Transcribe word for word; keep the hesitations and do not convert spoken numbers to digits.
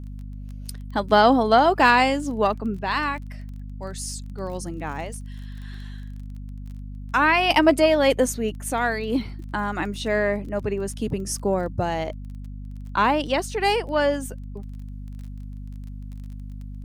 Hello, hello, guys. Welcome back, horse girls and guys. I am a day late this week. Sorry. Um, I'm sure nobody was keeping score, but I yesterday was